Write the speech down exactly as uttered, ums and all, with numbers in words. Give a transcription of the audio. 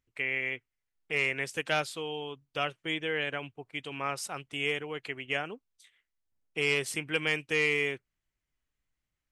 que eh, en este caso Darth Vader era un poquito más antihéroe que villano. Eh, simplemente